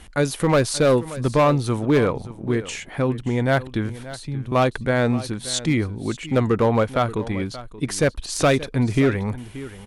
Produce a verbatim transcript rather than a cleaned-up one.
As for myself, the bonds of will, which held me inactive, seemed like bands of steel which numbered all my faculties, except sight and hearing.